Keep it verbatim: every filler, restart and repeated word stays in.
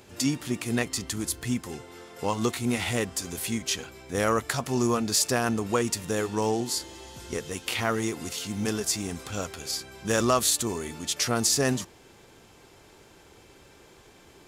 deeply connected to its people while looking ahead to the future. They are a couple who understand the weight of their roles, yet they carry it with humility and purpose. Their love story, which transcends